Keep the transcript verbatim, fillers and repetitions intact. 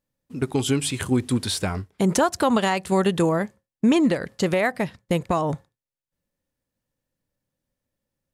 de consumptiegroei toe te staan. En dat kan bereikt worden door minder te werken, denkt Paul.